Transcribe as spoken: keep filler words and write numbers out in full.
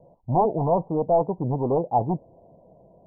মই ঊণৰ চুৱেটাৰটো পিন্ধিবলৈ আজি